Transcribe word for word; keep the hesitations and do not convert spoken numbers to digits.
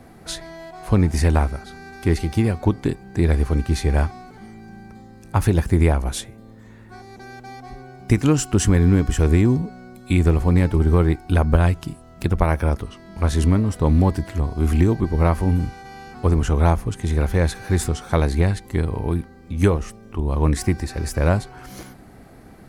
Φωνή της Ελλάδας. Κυρίες και κύριοι, ακούτε τη ραδιοφωνική σειρά Αφύλακτη Διάβαση. Τίτλος του σημερινού επεισοδίου: η δολοφονία του Γρηγόρη Λαμπράκη και το παρακράτος, βασισμένο στο ομότιτλο βιβλίο που υπογράφουν ο δημοσιογράφος και συγγραφέας Χρήστος Χαλαζιάς και ο γιος του αγωνιστή της αριστεράς,